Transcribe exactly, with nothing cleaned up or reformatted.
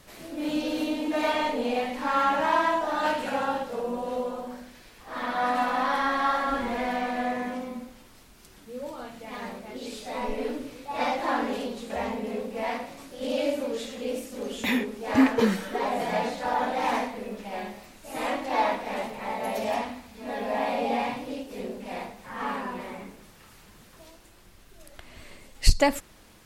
Steph